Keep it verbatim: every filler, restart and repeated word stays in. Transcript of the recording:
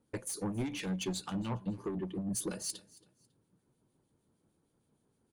Sects or new churches are not included in this list.